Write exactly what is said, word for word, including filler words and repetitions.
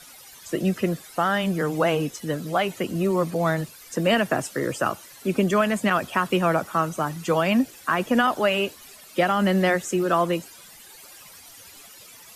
so that you can find your way to the life that you were born to manifest for yourself. You can join us now at kathy heller dot com slash join. I cannot wait. Get on in there, see what all these